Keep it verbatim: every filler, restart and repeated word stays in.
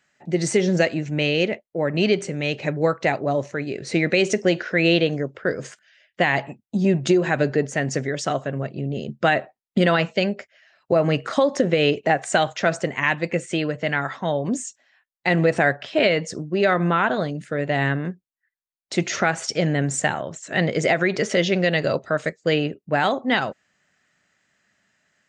the decisions that you've made or needed to make have worked out well for you. So you're basically creating your proof that you do have a good sense of yourself and what you need. But, you know, I think when we cultivate that self-trust and advocacy within our homes and with our kids, we are modeling for them to trust in themselves. And is every decision going to go perfectly well? No.